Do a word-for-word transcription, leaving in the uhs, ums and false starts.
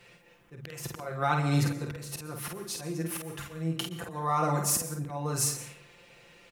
the best bloke running, and he's got the best turn of foot, so he's at four twenty. King Colorado at seven dollars.